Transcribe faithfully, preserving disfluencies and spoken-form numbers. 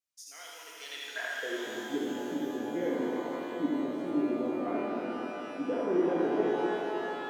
Now I want to get into that space and you know, people compare people, people consider the one right. You got to remember this.